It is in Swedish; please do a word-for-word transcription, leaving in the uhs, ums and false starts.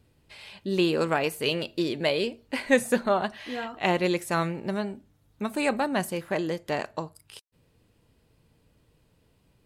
Leo rising i mig. Så ja. Är det liksom, nej men, man får jobba med sig själv lite och